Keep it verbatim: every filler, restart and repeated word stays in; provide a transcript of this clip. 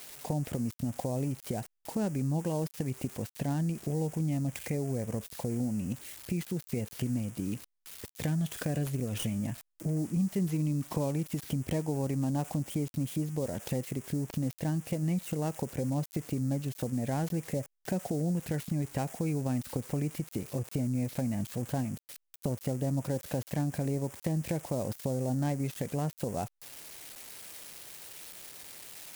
kompromisna koalicija koja bi mogla ostaviti po strani ulogu Njemačke u Europskoj uniji, pišu svjetski mediji. Stranačka razilaženja. U intenzivnim koalicijskim pregovorima nakon tijesnih izbora četiri ključne stranke neće lako premostiti međusobne razlike kako u unutrašnjoj, tako i u vanjskoj politici, ocjenjuje Financial Times. Socijaldemokratska stranka lijevog centra koja osvojila najviše glasova